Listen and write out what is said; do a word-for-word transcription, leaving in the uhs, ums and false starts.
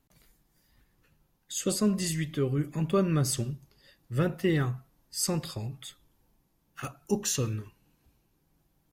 soixante-dix-huit rue Antoine Masson, vingt et un, cent trente à Auxonne